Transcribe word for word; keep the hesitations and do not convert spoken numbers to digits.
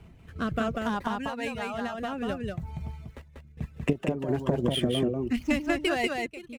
A, pa, pa, a Pablo, venga, hola Pablo. ¿Qué tal? Buenas tardes, Shalom. Eso te iba a decir que